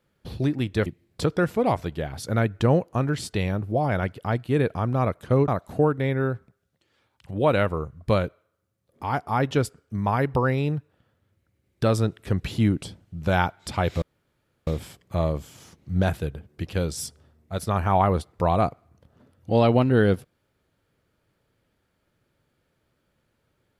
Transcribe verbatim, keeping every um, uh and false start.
completely different. Took their foot off the gas, and I don't understand why. And I, I get it. I'm not a coach, not a coordinator, whatever, but I, I just, my brain doesn't compute that type of, of, of method because that's not how I was brought up. Well, I wonder if